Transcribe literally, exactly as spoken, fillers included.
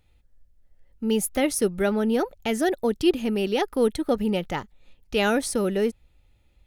Mister Subramaniam এজন অতি ধেমেলীয়া কৌতুক অভিনেতা। তেওঁৰ শ্ব'লৈ